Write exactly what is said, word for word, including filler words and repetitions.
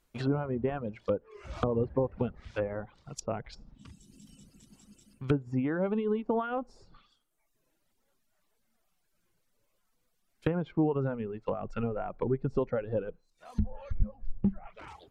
because we don't have any damage, but oh, those both went there. That sucks. Vizier have any lethal outs? Famous Fool doesn't have any lethal outs, I know that, but we can still try to hit it.